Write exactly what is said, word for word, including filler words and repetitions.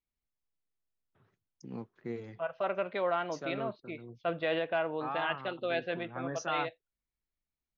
Okay. फर फर करके उड़ान होती है ना चलो उसकी, चलो। सब जय जयकार बोलते हैं। आजकल हाँ तो वैसे भी बिल्कुल, तुम्हें पता हमेशा। ही है।